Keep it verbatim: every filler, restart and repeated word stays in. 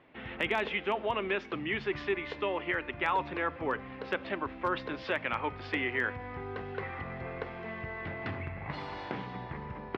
Hey guys, you don't want to miss the Music City Stroll here at the Gallatin Airport, September first and second. I hope to see you here.